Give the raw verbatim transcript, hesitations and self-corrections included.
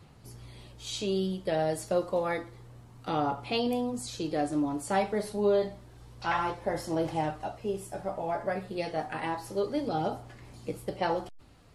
She does folk art uh, paintings. She does them on cypress wood. I personally have a piece of her art right here that I absolutely love. It's the Pelican.